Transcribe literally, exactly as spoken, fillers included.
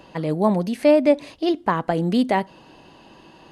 Uomo di fede, il Papa invita